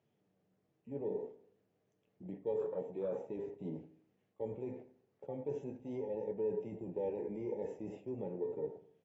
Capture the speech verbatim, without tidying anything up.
Europe because of their safety, complexity and ability to directly assist human workers.